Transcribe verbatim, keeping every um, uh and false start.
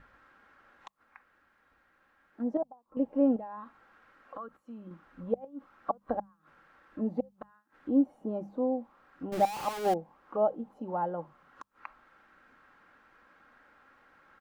Nzeba kliklinga oti yei otra nzeba insiesu nga owo kro iti walo.